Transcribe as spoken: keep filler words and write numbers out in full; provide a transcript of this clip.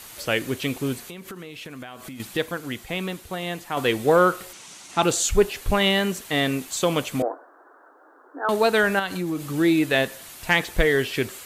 site, which includes information about these different repayment plans, how they work, how to switch plans, and so much more. Now, whether or not you agree that taxpayers should